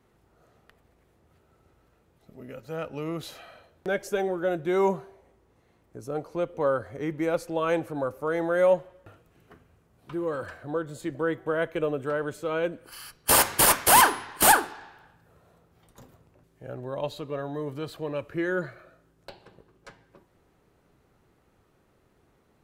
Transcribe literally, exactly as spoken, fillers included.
So we got that loose. Next thing we're going to do is unclip our A B S line from our frame rail. Do our emergency brake bracket on the driver's side. And we're also going to remove this one up here.